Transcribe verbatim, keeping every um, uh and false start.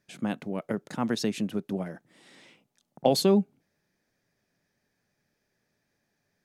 Matt Dwyer, or Conversations with Dwyer. Also,